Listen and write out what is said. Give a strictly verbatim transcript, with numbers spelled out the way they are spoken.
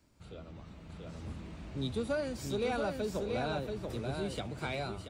是了嘛，是了嘛。你就算失恋了、分手了，也不至于想不开呀。